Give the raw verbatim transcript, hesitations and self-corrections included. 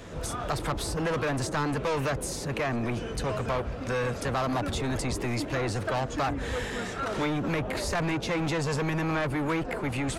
That's perhaps a little bit understandable. That again, we talk about the development opportunities that these players have got, but we make seven, eight changes as a minimum every week. We've used